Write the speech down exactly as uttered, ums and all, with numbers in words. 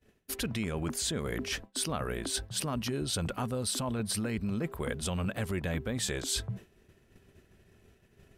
To deal with sewage, slurries, sludges and other solids-laden liquids on an everyday basis.